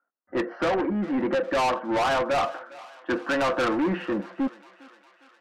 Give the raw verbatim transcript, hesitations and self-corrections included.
It's so easy to get dogs riled up. Just bring out their leash and see.